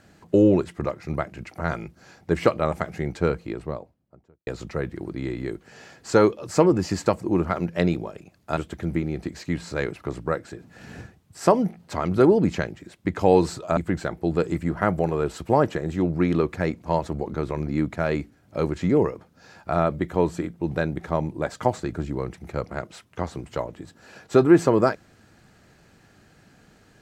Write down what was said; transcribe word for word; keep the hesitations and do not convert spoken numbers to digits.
all its production back to Japan. They've shut down a factory in Turkey as well. And Turkey has a trade deal with the E U. So some of this is stuff that would have happened anyway, uh, just a convenient excuse to say it was because of Brexit. Sometimes there will be changes because, uh, for example, that if you have one of those supply chains, you'll relocate part of what goes on in the U K over to Europe uh, because it will then become less costly because you won't incur perhaps customs charges. So there is some of that.